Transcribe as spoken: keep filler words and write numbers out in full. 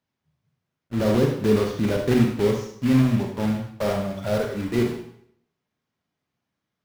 La web de los filatélicos tiene un botón para mojar el dedo.